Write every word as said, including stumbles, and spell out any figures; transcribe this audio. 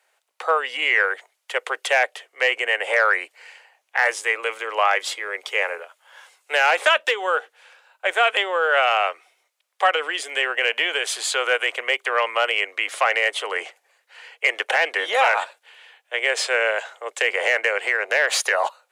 per year to protect Meghan and Harry as they live their lives here in Canada. Now, I thought they were, I thought they were, uh, part of the reason they were going to do this is so that they can make their own money and be financially independent. Yeah. But I guess uh, they'll take a handout here and there still.